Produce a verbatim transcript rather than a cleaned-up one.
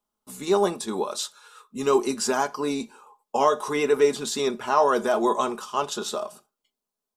revealing to us, you know, exactly our creative agency and power that we're unconscious of.